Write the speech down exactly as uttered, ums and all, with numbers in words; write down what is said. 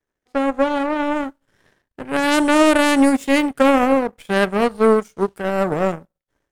pracowała, rano raniusieńko przewozu szukała.